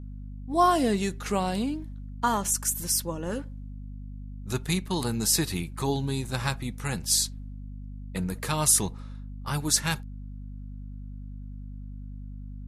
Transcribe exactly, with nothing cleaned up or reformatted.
"Why are you crying?" asks the swallow. "The people in the city call me the Happy Prince. In the castle, I was happy."